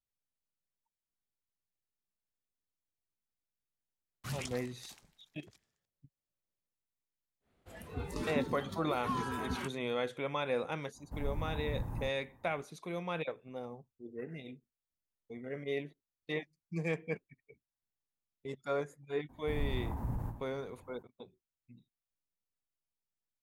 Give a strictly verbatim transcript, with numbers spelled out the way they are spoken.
Ah, mas. É, pode por lá. Mas, tipo assim, eu acho que escolhi o amarelo. Ah, mas você escolheu o amarelo. É, tá, você escolheu o amarelo. Não, foi vermelho. Foi vermelho. Então, esse daí foi. Foi, foi...